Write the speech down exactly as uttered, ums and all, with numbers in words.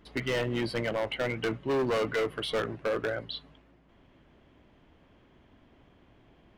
began using an alternative blue logo for certain programs.